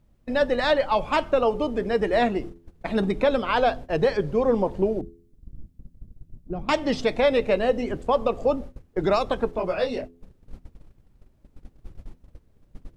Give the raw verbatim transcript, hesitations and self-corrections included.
النادي الاهلي او حتى لو ضد النادي الاهلي، احنا بنتكلم على اداء الدور المطلوب. لو حد اشتكاني كنادي اتفضل خد اجراءاتك الطبيعيه.